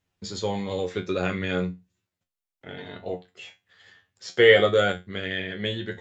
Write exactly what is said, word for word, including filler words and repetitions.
säsong och flyttade hem igen. Och spelade med, med I B